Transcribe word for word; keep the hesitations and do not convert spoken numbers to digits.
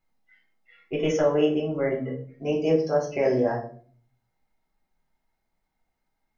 It is a wading bird, native to Australia.